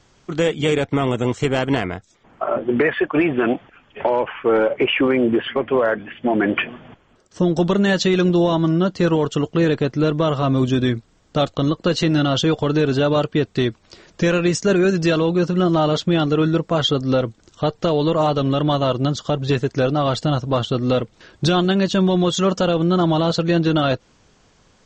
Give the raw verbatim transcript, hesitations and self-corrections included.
Burada ýaýratmaňyzyň sebebi näme? The basic reason of uh, issuing this fatwa at this moment. Soňky bir näçe ýylyň dowamynda terrorçylykly hereketler barha mewjudi. Tartqynlyk da çenden aşy ýokary derejä baryp ýetdi. Terroristler öz ideologiyasy bilen alaşmaýanlar öldürüp başladylar. Hatda olar adamlar mazaryndan çykaryp jesetlerini agaçdan atyp başladylar. Janyň geçen bombaçylar tarapyndan amala aşyrylan jinaýat